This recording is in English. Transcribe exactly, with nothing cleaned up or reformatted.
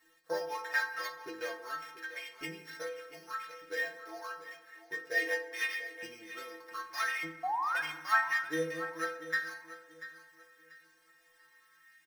Pearl can't help the numbers any such force then, if they had any room for fighting, they might have been